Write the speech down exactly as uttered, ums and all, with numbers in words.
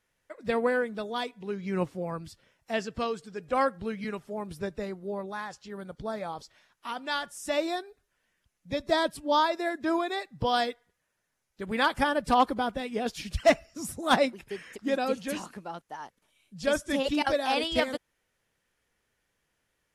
they're wearing the light blue uniforms as opposed to the dark blue uniforms that they wore last year in the playoffs. I'm not saying that that's why they're doing it, but did we not kind of talk about that yesterday? It's like, we did, we you know, just talk about that. Just, just to keep it out any of, of the